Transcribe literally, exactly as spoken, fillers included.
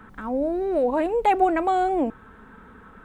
เอ้าเฮ้ยมึงใจบุญนะมึง